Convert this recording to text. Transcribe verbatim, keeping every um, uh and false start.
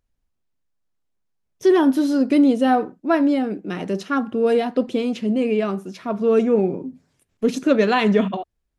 质量就是跟你在外面买的差不多呀，都便宜成那个样子，差不多用，不是特别烂就好。